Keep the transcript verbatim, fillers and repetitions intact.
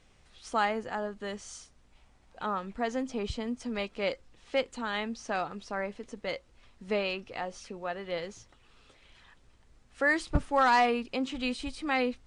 slides out of this um, presentation to make it fit time, so I'm sorry if it's a bit vague as to what it is. First, before I introduce you to my